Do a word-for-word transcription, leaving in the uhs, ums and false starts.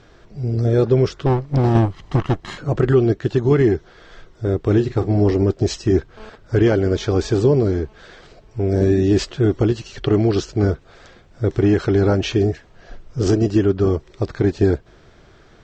Я думаю, что ну, тут, тут определенные категории э, политиков мы можем отнести реальное начало сезона. И, э, есть политики, которые мужественно э, приехали раньше, за неделю до открытия